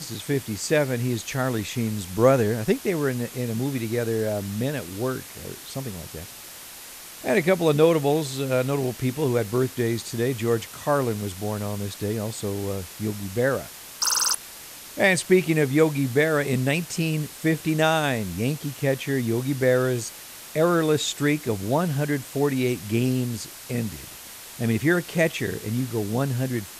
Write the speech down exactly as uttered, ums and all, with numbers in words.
This is fifty-seven. He is Charlie Sheen's brother. I think they were in a, in a movie together, uh, Men at Work, or something like that. And a couple of notables, uh, notable people who had birthdays today. George Carlin was born on this day, also uh, Yogi Berra. And speaking of Yogi Berra, in nineteen fifty-nine, Yankee catcher Yogi Berra's errorless streak of one hundred forty-eight games ended. I mean, if you're a catcher and you go one hundred